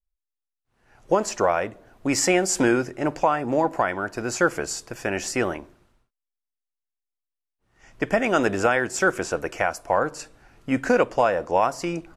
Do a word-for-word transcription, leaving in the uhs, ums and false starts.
Once dried, we sand smooth and apply more primer to the surface to finish sealing. Depending on the desired surface of the cast parts, you could apply a glossy